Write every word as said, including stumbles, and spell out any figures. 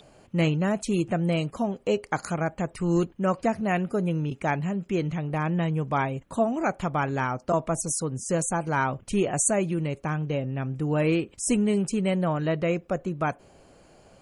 ในหน้าที่ตำแหน่งของเอกอัครราชทูตนอกจากนั้นก็ยังมีการหั่นเปลี่ยนทางด้านนโยบายของรัฐบาลลาวต่อประชาชนเชื้อชาติลาวที่อาศัยอยู่ในต่างแดนนำด้วยสิ่งหนึ่งที่แน่นอนและได้ปฏิบัติ